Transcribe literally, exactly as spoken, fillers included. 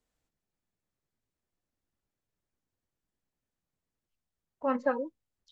कौन सा वाला?